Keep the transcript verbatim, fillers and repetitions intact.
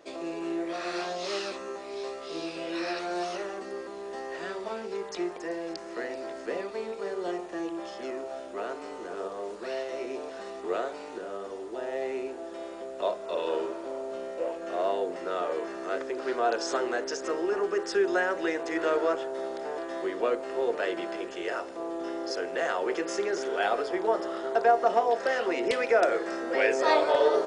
Here I am, here I am. How are you today, friend? Very well, I thank you. Run away, run away. Uh-oh. Oh no, I think we might have sung that just a little bit too loudly, and do you know what? We woke poor baby Pinky up. So now we can sing as loud as we want about the whole family. Here we go. Where's the whole